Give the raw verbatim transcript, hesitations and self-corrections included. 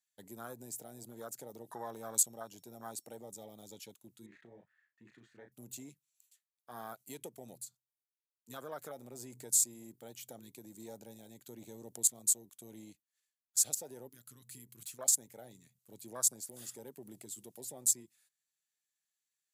tak na jednej strane sme viackrát rokovali, ale som rád, že teda ma aj sprevádzala na začiatku týchto, týchto stretnutí. A je to pomoc. Mňa veľakrát mrzí, keď si prečítam niekedy vyjadrenia niektorých europoslancov, ktorí v zásade robia kroky proti vlastnej krajine, proti vlastnej Slovenskej republike. Sú to poslanci